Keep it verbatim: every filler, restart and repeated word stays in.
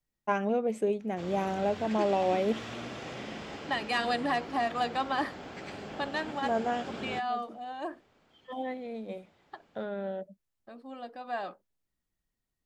ตังค์เพื่อไปซื้อหนังยางแล้วก็มาร้อย หนังยางเป็นแพ็คๆแล้วก็มามานั่งมัดมานั่งคนเดียวเออใช่เออไปพูดแล้วก็แบบ